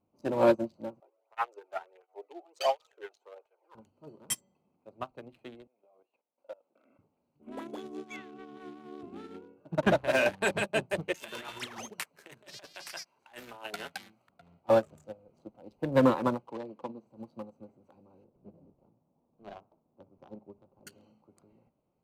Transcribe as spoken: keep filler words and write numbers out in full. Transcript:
Ist ja normalerweise nicht mehr. Wahnsinn, Daniel, wo du uns ausführst heute. Ja, toll, oder? Das macht er nicht für jeden, glaube ich. Einmal, ne? Aber es ist äh, super. Ich finde, wenn man einmal nach Korea gekommen ist, dann muss man das mindestens einmal miterlebt haben. Ja. Das ist ein großer Teil der Kultur.